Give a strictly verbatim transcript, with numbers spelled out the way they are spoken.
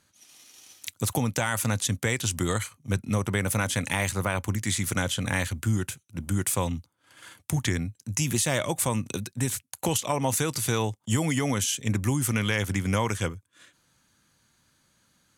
dat commentaar vanuit Sint-Petersburg, met nota bene vanuit zijn eigen, dat waren politici vanuit zijn eigen buurt, de buurt van Poetin, die zei ook van, dit kost allemaal veel te veel jonge jongens in de bloei van hun leven die we nodig hebben.